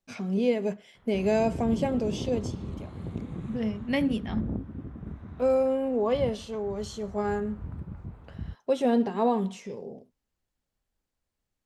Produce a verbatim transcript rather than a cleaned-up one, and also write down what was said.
行业不哪个方向都涉及一点儿。对，那你呢？嗯，我也是，我喜欢我喜欢打网球。